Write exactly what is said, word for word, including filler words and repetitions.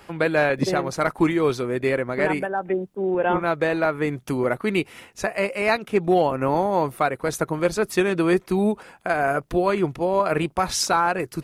un bel, diciamo, sì. sarà curioso vedere magari una bella avventura. Una bella avventura. Quindi è, è anche buono fare questa conversazione dove tu eh, puoi un po' ripassare tutti